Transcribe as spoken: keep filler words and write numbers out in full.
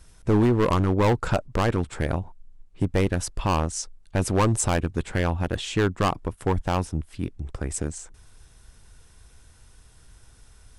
Though we were on a well-cut bridle trail, he bade us pause, as one side of the trail had a sheer drop of four thousand feet in places.